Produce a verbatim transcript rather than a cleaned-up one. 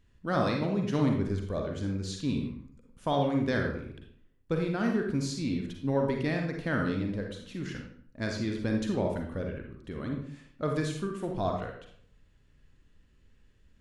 Raleigh only joined with his brothers in the scheme, following their lead, but he neither conceived nor began the carrying into execution, as he has been too often credited with doing, of this fruitful project.